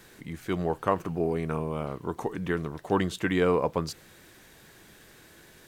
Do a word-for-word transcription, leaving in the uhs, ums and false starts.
you feel more comfortable, you know, uh, record during the recording studio up on